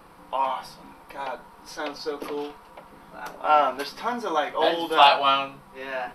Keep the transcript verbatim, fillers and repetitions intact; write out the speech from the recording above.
awesome. God, it sounds so cool. Um, there's tons of like old. Uh, Flatwound. Yeah.